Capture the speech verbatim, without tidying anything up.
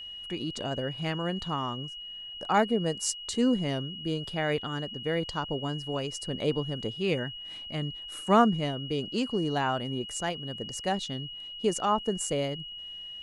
after each other, hammer and tongs, the arguments to him being carried on at the very top of one's voice to enable him to hear, and from him being equally loud in the excitement of the discussion, he has often said,